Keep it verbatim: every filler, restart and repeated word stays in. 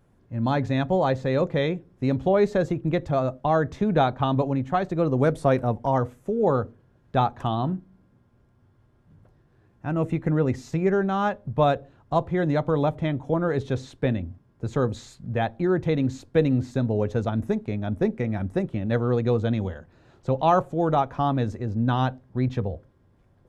In my example, I say, okay, the employee says he can get to R two dot com, but when he tries to go to the website of R four dot com, I don't know if you can really see it or not, but up here in the upper left-hand corner is just spinning. The sort of that irritating spinning symbol, which says, I'm thinking, I'm thinking, I'm thinking. It never really goes anywhere. So R four dot com is, is not reachable.